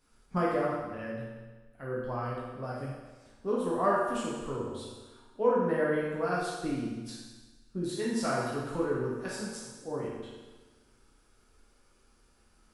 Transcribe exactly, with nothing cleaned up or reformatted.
"My gallant Ned," I replied, laughing, "those were artificial pearls, ordinary glass beads, whose insides were coated with essence of orient."